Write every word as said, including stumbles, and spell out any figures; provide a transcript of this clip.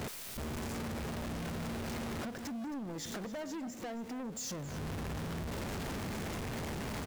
Как ты думаешь, когда жизнь станет лучше?